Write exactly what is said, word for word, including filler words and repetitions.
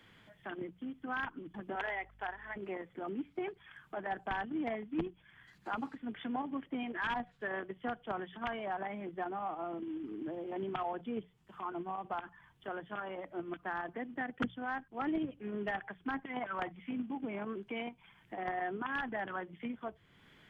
سانتیز و دارای یک فرهنگ اسلامی هستیم و در پهلوی ازی اما قسم که شما گفتین از بسیار چالش های علیه زنها، یعنی مواجه خانم ها با چالش های متعدد در کشور، ولی در قسمت وظیفه بگویم که ما در وظیفه خود